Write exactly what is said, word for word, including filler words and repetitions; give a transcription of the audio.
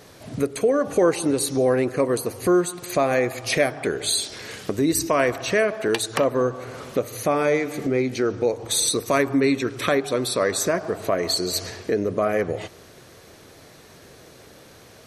The Torah portion this morning covers the first five chapters. These five chapters cover the five major books, the five major types, I'm sorry, sacrifices in the Bible.